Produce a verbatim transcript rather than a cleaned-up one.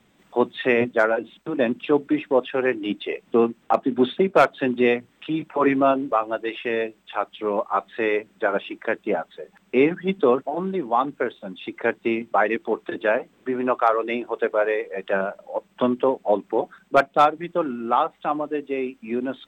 হচ্ছে যারা স্টুডেন্ট চব্বিশ বছরের নিচে। তো আপনি বুঝতেই পারছেন যে কি পরিমাণ বাংলাদেশে ছাত্র আছে, যারা শিক্ষার্থী আছে। এর ভিতর অনলি ওয়ান পার্সেন্ট শিক্ষার্থী বাইরে পড়তে যায়, বিভিন্ন কারণেই হতে পারে, এটা অত্যন্ত অল্প। বাট তার ভিতর লাস্ট আমাদের যে ইউনেস্কো